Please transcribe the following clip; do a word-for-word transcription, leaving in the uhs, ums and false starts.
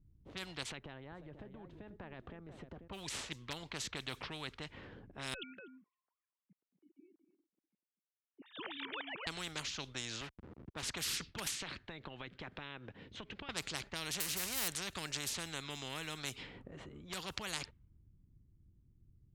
film de sa carrière. Il a fait d'autres films par après, mais c'était pas aussi bon que ce que The Crow était. Euh... Moi, il marche sur des œufs. Parce que je suis pas certain qu'on va être capable, surtout pas avec l'acteur. J'ai, j'ai rien à dire contre Jason Momoa, là, mais il n'y aura pas l'acteur.